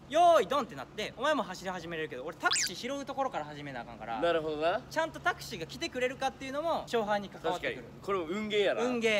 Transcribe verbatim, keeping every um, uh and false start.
よーいドンってなってお前も走り始めれるけど、俺タクシー拾うところから始めなあかんから。なるほどな。ちゃんとタクシーが来てくれるかっていうのも勝敗に関わってくる。これも運ゲーやな。運ゲー。